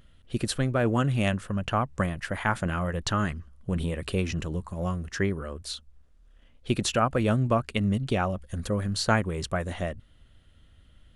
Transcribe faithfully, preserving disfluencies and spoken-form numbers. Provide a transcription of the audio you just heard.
He could swing by one hand from a top branch for half an hour at a time when he had occasion to look along the tree roads. He could stop a young buck in mid-gallop and throw him sideways by the head.